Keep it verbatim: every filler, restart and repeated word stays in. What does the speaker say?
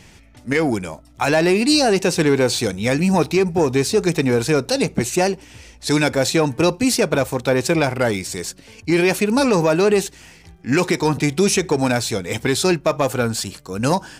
Me uno a la alegría de esta celebración y al mismo tiempo deseo que este aniversario tan especial sea una ocasión propicia para fortalecer las raíces y reafirmar los valores los que constituye como nación, expresó el Papa Francisco, ¿no?